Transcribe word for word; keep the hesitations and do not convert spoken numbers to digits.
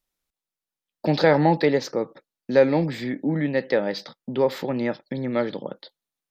Contrairement au télescope, la longue-vue ou lunette terrestre doit fournir une image droite.